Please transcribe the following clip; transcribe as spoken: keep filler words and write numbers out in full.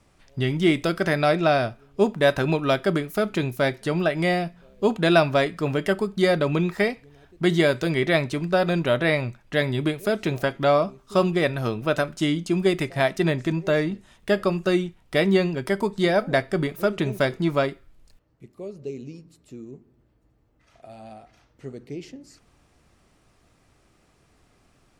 Những gì tôi có thể nói là Úc đã thử một loạt các biện pháp trừng phạt chống lại Nga. Úc đã làm vậy cùng với các quốc gia đồng minh khác. Bây giờ tôi nghĩ rằng chúng ta nên rõ ràng rằng những biện pháp trừng phạt đó không gây ảnh hưởng và thậm chí chúng gây thiệt hại cho nền kinh tế. Các công ty, cá nhân ở các quốc gia áp đặt các biện pháp trừng phạt như vậy.